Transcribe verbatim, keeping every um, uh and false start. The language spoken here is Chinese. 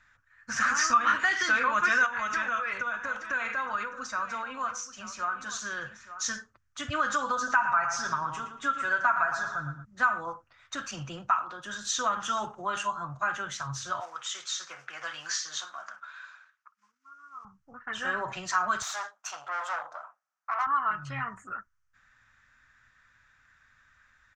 所以所以我觉得我觉得对对对，但我又不喜欢粥，因为我挺喜欢就是吃，就因为粥都是蛋白质嘛，我就就觉得蛋白质很让我就挺顶饱的，就是吃完之后不会说很快就想吃哦，我去吃点别的零食什么的。哦，我反正所以我平常会吃挺多肉的。哦，这样子。